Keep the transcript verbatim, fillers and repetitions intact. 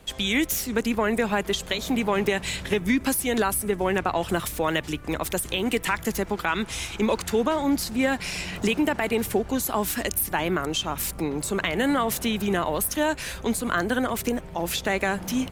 spielt. Über die wollen wir heute sprechen, die wollen wir Revue passieren lassen. Wir wollen aber auch nach vorne blicken auf das eng getaktete Programm im Oktober und wir legen dabei den Fokus auf zwei Mannschaften. Zum einen auf die Wiener Austria und zum anderen auf den Aufsteiger, die